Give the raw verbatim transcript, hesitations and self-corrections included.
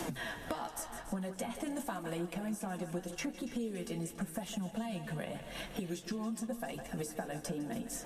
But when a death in the family coincided with a tricky period in his professional playing career, he was drawn to the faith of his fellow teammates.